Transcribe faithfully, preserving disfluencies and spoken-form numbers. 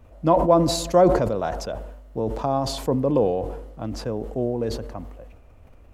Not one stroke of a letter will pass from the law until all is accomplished.